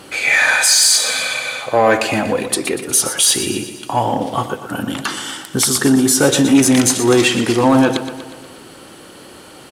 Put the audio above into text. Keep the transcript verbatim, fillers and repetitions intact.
Yes. Oh, I can't wait to get this R C all up and running. This is going to be such an easy installation because all I had to